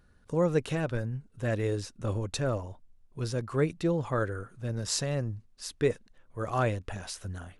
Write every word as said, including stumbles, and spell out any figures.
floor of the cabin, that is, the hotel, was a great deal harder than the sand spit where I had passed the night.